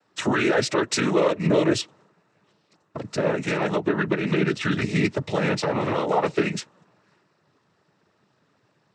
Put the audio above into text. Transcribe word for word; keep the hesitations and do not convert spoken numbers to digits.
three, I start to uh, notice. But uh, again, I hope everybody made it through the heat, the plants, I don't know, a lot of things.